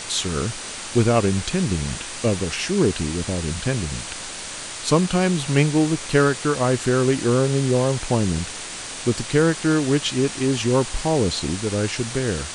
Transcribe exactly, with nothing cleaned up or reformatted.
sir, without intending it, of a surety without intending it. Sometimes mingle the character I fairly earn in your employment with the character which it is your policy that I should bear.